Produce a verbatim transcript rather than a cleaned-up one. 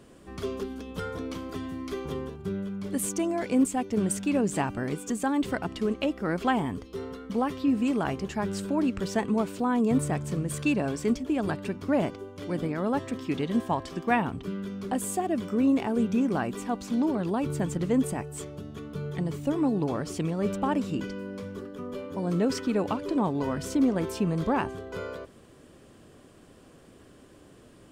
The Stinger Insect and Mosquito Zapper is designed for up to an acre of land. Black U V light attracts forty percent more flying insects and mosquitoes into the electric grid, where they are electrocuted and fall to the ground. A set of green L E D lights helps lure light-sensitive insects, and a thermal lure simulates body heat, while a no-skeeto octanol lure simulates human breath.